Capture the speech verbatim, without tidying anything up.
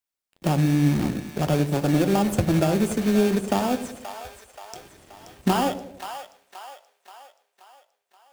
dan hadden we voor een Nederlandse of een Belgische gegevensfout. Maar